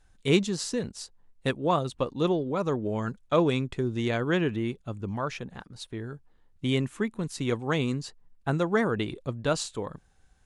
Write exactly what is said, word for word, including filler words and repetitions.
Ages since, it was but little weather-worn owing to the aridity of the Martian atmosphere, the infrequency of rains, and the rarity of dust storms.